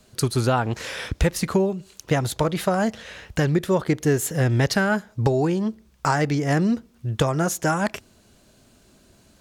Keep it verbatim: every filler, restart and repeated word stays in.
sozusagen. PepsiCo, wir haben Spotify, dann Mittwoch gibt es äh, Meta, Boeing, I B M, Donnerstag